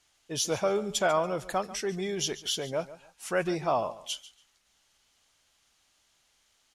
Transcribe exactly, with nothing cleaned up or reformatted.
is the hometown of country music singer Freddie Hart.